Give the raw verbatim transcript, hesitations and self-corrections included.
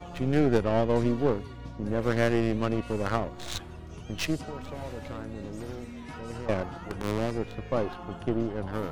She knew that although he worked, he never had any money for the house, and she foresaw the time when the little they had would no longer suffice for Kitty and her.